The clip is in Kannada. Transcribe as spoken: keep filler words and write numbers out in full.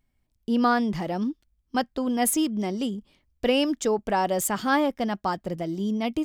ಇಮಾನ್ ಧರಮ್ ಮತ್ತು ನಸೀಬ್‌ನಲ್ಲಿ ಪ್ರೇಮ್ ಚೋಪ್ರಾರ ಸಹಾಯಕನ ಪಾತ್ರದಲ್ಲಿ ನಟಿಸಿದ್ದಾರೆ.